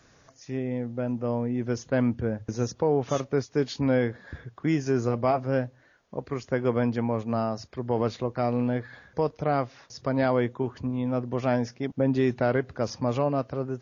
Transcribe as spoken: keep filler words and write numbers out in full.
Będą i występy zespołów artystycznych, quizy, zabawy. Oprócz tego będzie można spróbować lokalnych potraw, wspaniałej kuchni nadbożańskiej. Będzie i ta rybka smażona tradycyjna.